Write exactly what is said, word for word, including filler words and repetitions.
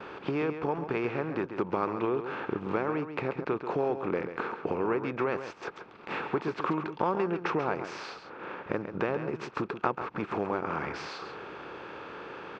Here Pompey handed the bundle a very capital cork leg, already dressed, which is screwed on in a trice, and then it's put up before my eyes.